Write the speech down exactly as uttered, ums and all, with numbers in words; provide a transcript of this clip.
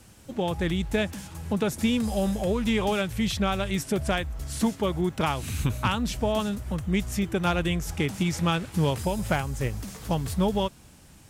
Snowboard-Elite und das Team um Oldie Roland Fischnaller ist zurzeit super gut drauf. Anspornen und mitzittern allerdings geht diesmal nur vom Fernsehen. Vom Snowboard